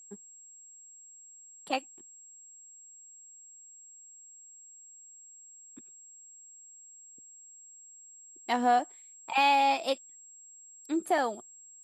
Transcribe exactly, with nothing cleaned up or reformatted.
Quer... Aham. É, e- então,